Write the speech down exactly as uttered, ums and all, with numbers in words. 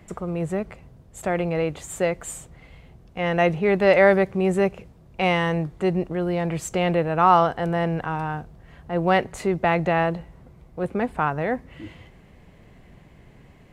classical music, starting at age six, and I'd hear the Arabic music and didn't really understand it at all. And then uh, I went to Baghdad with my father,